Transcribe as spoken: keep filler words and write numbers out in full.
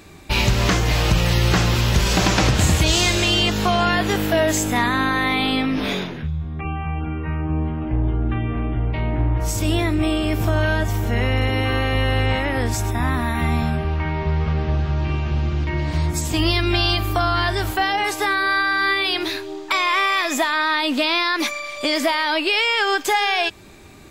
Seeing me for the first time, seeing me for the first time, seeing me for the first time as I am is how you take